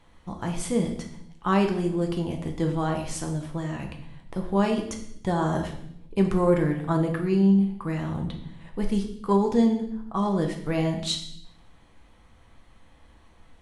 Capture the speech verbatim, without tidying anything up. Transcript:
I sit, idly looking at the device on the flag, the white dove embroidered on the green ground with the golden olive branch